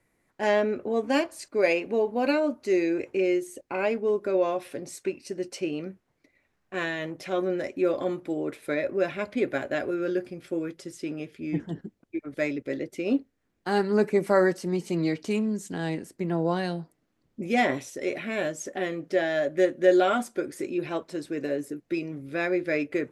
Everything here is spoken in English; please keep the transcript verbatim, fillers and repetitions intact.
Um, well, that's great. Well, what I'll do is I will go off and speak to the team and tell them that you're on board for it. We're happy about that. We were looking forward to seeing if you your availability. I'm looking forward to meeting your teams now. It's been a while. Yes, it has. And uh, the the last books that you helped us with us have been very, very good,